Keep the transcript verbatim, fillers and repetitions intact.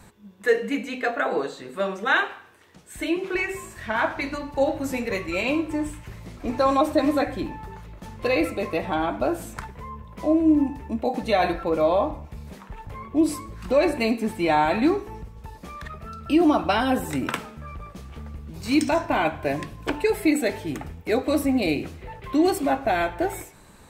de dica para hoje. Vamos lá? Simples, rápido, poucos ingredientes. Então nós temos aqui três beterrabas, um, um pouco de alho poró, uns dois dentes de alho e uma base de batata. O que eu fiz aqui? Eu cozinhei duas batatas